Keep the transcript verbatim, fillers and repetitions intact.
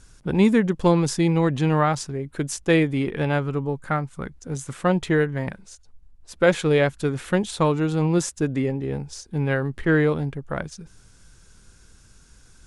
But neither diplomacy nor generosity could stay the inevitable conflict as the frontier advanced, especially after the French soldiers enlisted the Indians in their imperial enterprises.